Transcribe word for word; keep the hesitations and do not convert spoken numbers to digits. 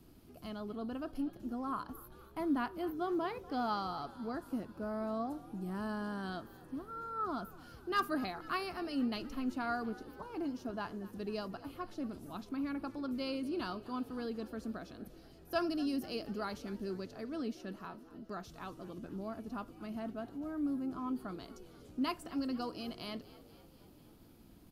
and a little bit of a pink gloss. And that is the makeup. Work it, girl. Yes. Yes. Now for hair. I am a nighttime shower, which is why I didn't show that in this video, but I actually haven't washed my hair in a couple of days, you know, going for really good first impressions. So I'm going to use a dry shampoo, which I really should have brushed out a little bit more at the top of my head, but we're moving on from it. Next, I'm going to go in and